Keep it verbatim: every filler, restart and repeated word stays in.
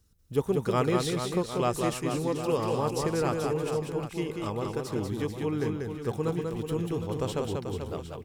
যখন গানের শিক্ষক ক্লাসে শুধুমাত্র আমার ছেলের আচরণ সম্পর্কে আমার কাছে অভিযোগ করলেন, তখন আমি প্রচণ্ড হতাশা বোধ করলাম।